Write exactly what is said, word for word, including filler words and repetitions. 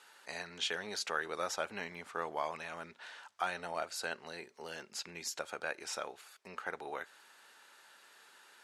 and sharing your story with us. I've known you for a while now, and I know I've certainly learned some new stuff about yourself. Incredible work.